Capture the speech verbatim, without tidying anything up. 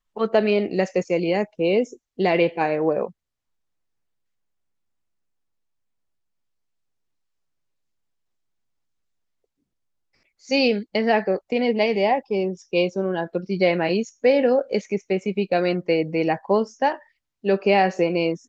O también la especialidad que es la arepa de huevo. Sí, exacto. Tienes la idea que es que son una tortilla de maíz, pero es que específicamente de la costa lo que hacen es